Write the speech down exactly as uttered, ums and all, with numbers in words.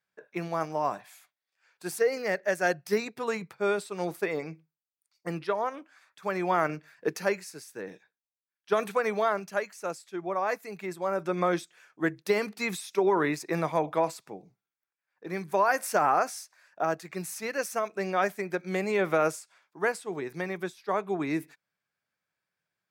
in one life, to seeing it as a deeply personal thing. And John twenty-one, it takes us there. John twenty-one takes us to what I think is one of the most redemptive stories in the whole gospel. It invites us uh, to consider something I think that many of us wrestle with, many of us struggle with,